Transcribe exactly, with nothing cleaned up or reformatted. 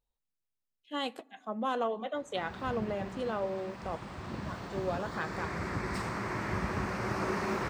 ใช่ก็หมายความว่าเราไม่ต้องเสียค่าโรงแรมที่เราต่อจากตัวแล้วขากลับ